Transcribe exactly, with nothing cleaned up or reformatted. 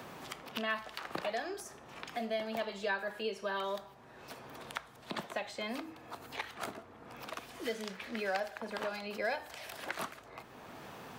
math items. And then we have a geography as well section. This is Europe, because we're going to Europe.